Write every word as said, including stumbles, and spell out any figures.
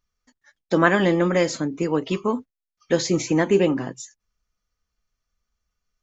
Tomaron el nombre de su antiguo equipo, los Cincinnati Bengals.